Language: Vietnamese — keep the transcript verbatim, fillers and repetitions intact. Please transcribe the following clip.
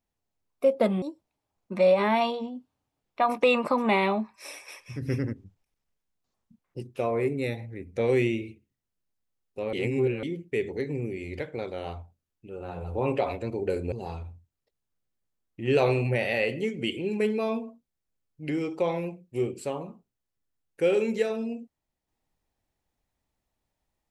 Cái tình về ai trong tim không nào? Thì tôi ấy nha, vì tôi tôi diễn nguyên là viết về một cái người rất là là là, là quan trọng trong cuộc đời mình, là lòng mẹ như biển mênh mông đưa con vượt sóng cơn giông.